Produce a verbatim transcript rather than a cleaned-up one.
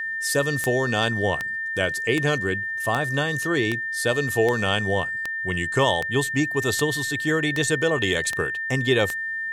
seven four nine one. That's eight hundred, five nine three, seven four nine one. When you call, you'll speak with a Social Security disability expert and get a